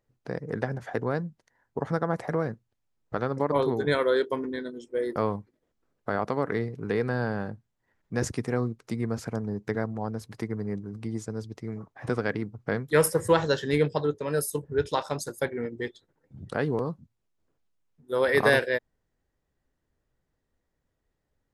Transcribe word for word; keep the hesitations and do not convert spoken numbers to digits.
اللي احنا في حلوان، ورحنا جامعة حلوان، فلقينا اه برضو. الدنيا قريبة مننا مش بعيدة. اه. فيعتبر ايه، لقينا ناس كتير أوي بتيجي مثلا من التجمع، ناس بتيجي من الجيزة، ناس بتيجي من حتت غريبة، فاهم؟ يا اسطى في واحد عشان يجي محاضرة تمانية الصبح بيطلع خمسة الفجر من بيته. أيوة. اللي هو ايه ده يا عرب. غالي؟